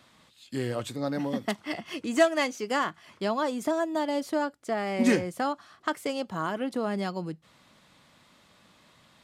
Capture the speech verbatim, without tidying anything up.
예, 어쨌든 간에 뭐. 이정란 씨가 영화 이상한 나라의 수학자에서 예. 학생이 바하를 좋아하냐고 묻